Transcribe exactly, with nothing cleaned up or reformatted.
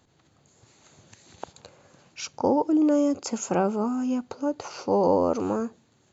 школьная цифровая платформа